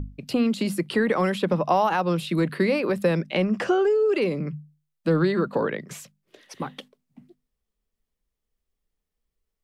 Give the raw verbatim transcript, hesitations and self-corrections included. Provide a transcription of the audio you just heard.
eighteen, she secured ownership of all albums she would create with them, including the re-recordings. Smart.